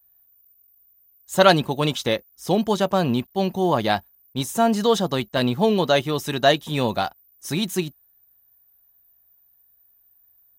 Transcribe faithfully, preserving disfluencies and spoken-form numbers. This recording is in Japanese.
さらにここに来て、損保ジャパン日本興亜や日産自動車といった日本を代表する大企業が次々